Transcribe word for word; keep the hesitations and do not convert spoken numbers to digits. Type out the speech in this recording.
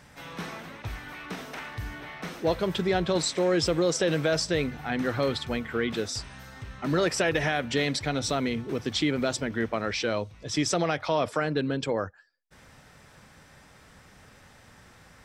Welcome to the Untold Stories of Real Estate Investing. I'm your host, Wayne Courageous. I'm really excited to have James Kanasami with Achieve Investment Group on our show, as he's someone I call a friend and mentor.